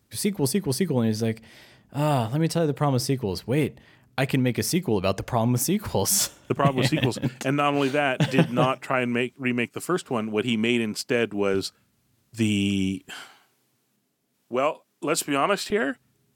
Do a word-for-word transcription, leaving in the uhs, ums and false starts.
sequel, sequel, sequel. And he's like, ah, let me tell you the problem with sequels. Wait, I can make a sequel about the problem with sequels. The problem with sequels. And not only that, did not try and make remake the first one. What he made instead was the, well, let's be honest here.